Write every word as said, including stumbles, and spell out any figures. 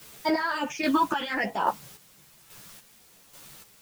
આક્ષેપો કર્યા હતા.